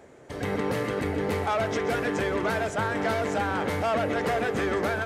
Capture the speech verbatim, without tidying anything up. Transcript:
What you gonna do when the sun goes out? What you gonna do when